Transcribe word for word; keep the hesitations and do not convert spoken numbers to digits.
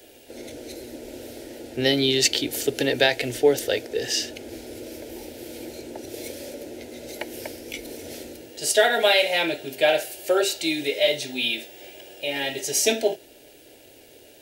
And then you just keep flipping it back and forth like this. To start our Mayan hammock, we've got to first do the edge weave. And it's a simple